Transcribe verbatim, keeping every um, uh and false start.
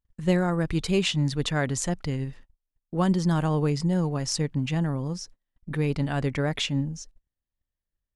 There are reputations which are deceptive. One does not always know why certain generals, great in other directions,